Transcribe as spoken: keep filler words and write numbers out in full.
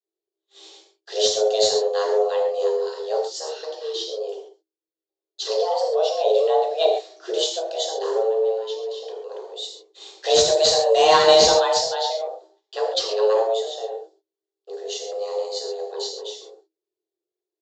그리스도께서 나로 말미암아 역사하게 하신 일, 자기 안에서 무엇인가 일어나는데 그게 그리스도께서 나로 말미암아 하신 것이라고 말하고 있어요. 그리스도께서 내 안에서 말씀하시고, 결국 자기가 말하고 있었어요. 그리스도는 내 안에서 말씀하시고,